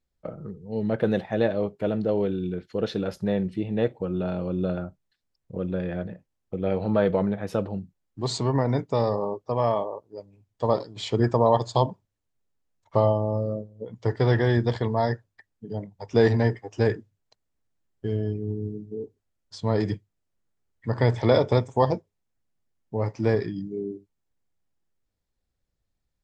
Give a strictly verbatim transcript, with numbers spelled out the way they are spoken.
ومكان الحلاقة والكلام ده والفرش الأسنان في هناك ولا ولا ولا يعني، ولا هما يبقوا عاملين حسابهم؟ بص، بما ان انت تبع يعني تبع الشاليه تبع واحد صاحبي، فانت كده جاي داخل معاك. يعني هتلاقي هناك، هتلاقي إيه اسمها ايه دي، مكنة حلاقة ثلاثة في واحد. وهتلاقي